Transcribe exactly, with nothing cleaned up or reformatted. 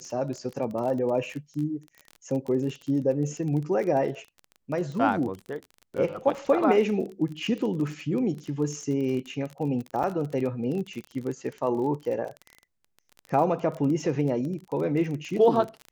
sabe, o seu trabalho. Eu acho que são coisas que devem ser muito legais. Mas, Hugo, ah, é, qual foi falar. mesmo o título do filme que você tinha comentado anteriormente, que você falou que era Calma que a polícia vem aí? Qual é mesmo o título? Corra,